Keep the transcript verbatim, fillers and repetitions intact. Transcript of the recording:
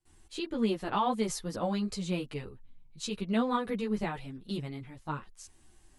She believed that all this was owing to Jegu, and she could no longer do without him, even in her thoughts.